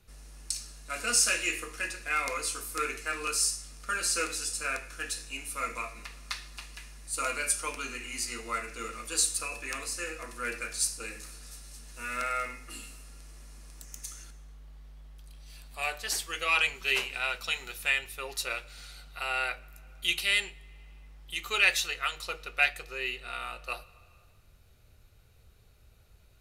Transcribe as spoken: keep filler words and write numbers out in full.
Now it does say here for printer hours, refer to Catalyst's Printer Services tab, Printer Info button. So that's probably the easier way to do it. I'll just tell, be honest here, I've read that just there. Um, uh, just regarding the uh, cleaning the fan filter, uh, you can, you could actually unclip the back of the uh, the